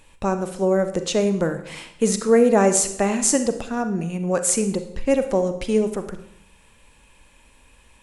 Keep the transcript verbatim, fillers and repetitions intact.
upon the floor of the chamber, his great eyes fastened upon me in what seemed a pitiful appeal for protection.